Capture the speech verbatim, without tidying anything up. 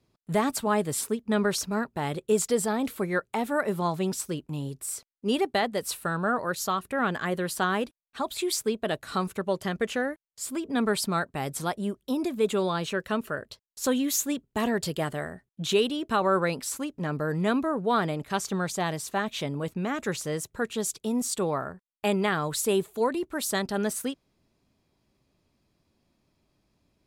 That's why the Sleep Number Smart Bed is designed for your ever-evolving sleep needs. Need a bed that's firmer or softer on either side? Helps you sleep at a comfortable temperature? Sleep Number Smart Beds let you individualize your comfort, so you sleep better together. J D Power ranks Sleep Number number one in customer satisfaction with mattresses purchased in-store. And now save forty percent on the Sleep